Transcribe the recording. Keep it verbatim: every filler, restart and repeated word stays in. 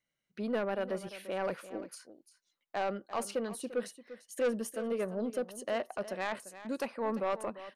binnen waar hij zich veilig voelt. Um, als je een super stressbestendige hond hebt, hè, uiteraard, doe dat gewoon buiten.